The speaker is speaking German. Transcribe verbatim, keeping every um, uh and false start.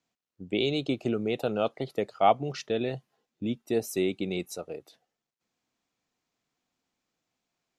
Wenige Kilometer nördlich der Grabungsstelle liegt der See Genezareth.